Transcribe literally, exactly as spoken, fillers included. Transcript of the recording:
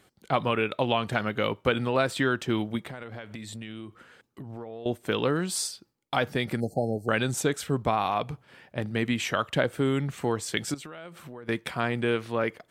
outmoded a long time ago. But in the last year or two, we kind of have these new role fillers, I think, in the form of Ren and Six for Bob and maybe Shark Typhoon for Sphinx's Rev, where they kind of like,